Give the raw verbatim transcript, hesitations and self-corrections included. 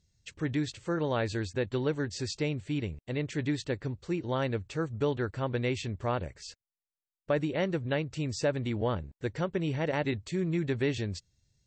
produced fertilizers that delivered sustained feeding, and introduced a complete line of turf builder combination products. By the end of nineteen seventy-one, the company had added two new divisions,